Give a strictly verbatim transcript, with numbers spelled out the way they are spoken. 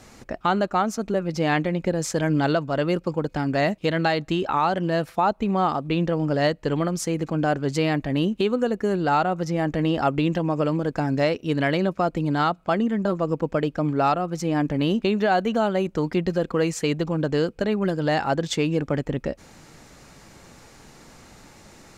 அந்த கான்செப்ட்ல விஜய் ஆண்டனிக்கு ரசிகர்கள் நல்ல வரவேற்பு கொடுத்தாங்க. இரண்டாயிரத்தி ஆறுல ஃபாத்திமா அப்படின்றவங்களை திருமணம் செய்து கொண்டார் விஜய் ஆண்டனி. இவங்களுக்கு லாரா விஜய் ஆண்டனி அப்படின்ற மகளும் இருக்காங்க. இந்த நிலையில பாத்தீங்கன்னா பனிரெண்டாம் வகுப்பு படிக்கும் லாரா விஜய் ஆண்டனி இன்று அதிகாலை தூக்கிட்டு தற்கொலை செய்து கொண்டது திரையுலகில் அதிர்ச்சியை ஏற்படுத்தியிருக்கு.